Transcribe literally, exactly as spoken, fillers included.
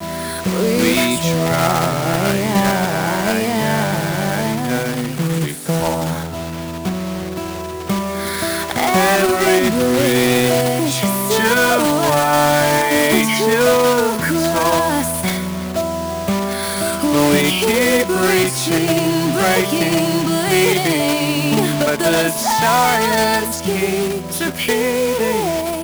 We try before every bridge too wide to cross. We keep reaching, breaking, bleeding, but the silence keeps repeating.